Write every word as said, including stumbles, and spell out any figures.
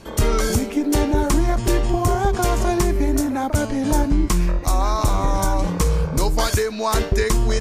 Wicked men are rape the poor cause we're living in a Babylon. Ah, no for them want take with